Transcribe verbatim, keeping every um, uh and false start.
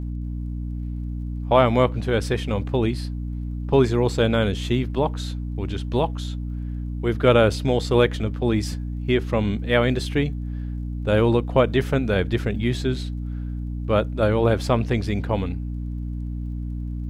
Hi and welcome to our session on pulleys. Pulleys are also known as sheave blocks or just blocks. We've got a small selection of pulleys here from our industry. They all look quite different, they have different uses, but they all have some things in common.